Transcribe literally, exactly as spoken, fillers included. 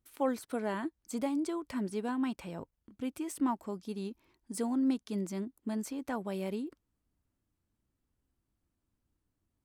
फल्सफोरा जिदाइनजौ थामजिबा मायथाइयाव ब्रिटिश मावख'गिरि ज'न मेकिननजों मोनसे दावबायारि